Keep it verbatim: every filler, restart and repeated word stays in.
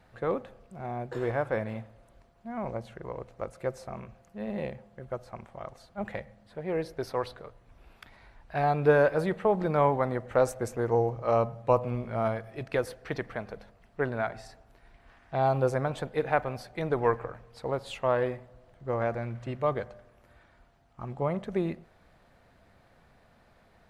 code. Uh, do we have any? No, let's reload. Let's get some. Yay, we've got some files. Okay, so here is the source code. And uh, as you probably know, when you press this little uh, button, uh, it gets pretty printed. Really nice. And as I mentioned, it happens in the worker. So let's try to go ahead and debug it. I'm going to the